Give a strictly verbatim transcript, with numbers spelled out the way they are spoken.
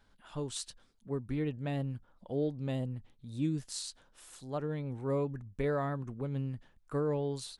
host were bearded men, old men, youths, fluttering robed, bare-armed women, girls,